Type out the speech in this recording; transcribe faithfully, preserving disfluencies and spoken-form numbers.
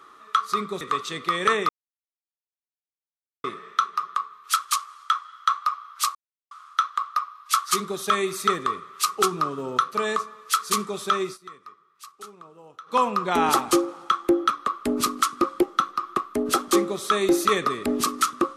cinco siete chequeré. cinco seis siete uno dos tres cinco seis siete uno dos conga cinco seis siete